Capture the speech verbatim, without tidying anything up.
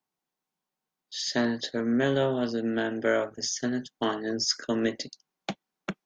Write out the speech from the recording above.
Senator Miller was a member of the Senate Finance Committee.